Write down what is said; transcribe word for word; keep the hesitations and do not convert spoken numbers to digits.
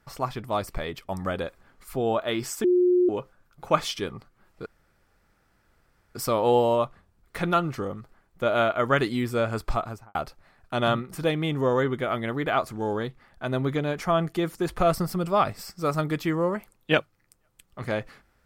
slash advice page on Reddit for a simple question. So, or conundrum that a, a Reddit user has put, has had. And um, today, me and Rory, we're go- I'm going to read it out to Rory, and then we're going to try and give this person some advice. Does that sound good to you, Rory? Yep. Okay.